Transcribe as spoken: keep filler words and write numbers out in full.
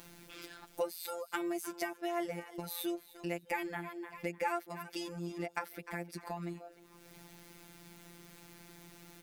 Osu amesichaƒe le Osu le Ghana, le Gulf of Guinea, le Africa dukɔ me.